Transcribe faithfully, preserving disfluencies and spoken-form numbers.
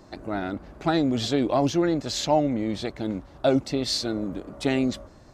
Background, playing with Zoo, I was really into soul music and Otis and James